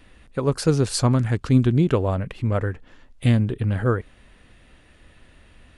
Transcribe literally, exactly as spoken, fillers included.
"It looks as if someone had cleaned a needle on it," he muttered, "and in a hurry."